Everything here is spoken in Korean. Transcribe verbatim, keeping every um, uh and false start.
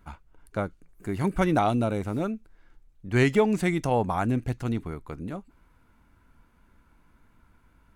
그러니까 그 형편이 나은 나라에서는 뇌경색이 더 많은 패턴이 보였거든요.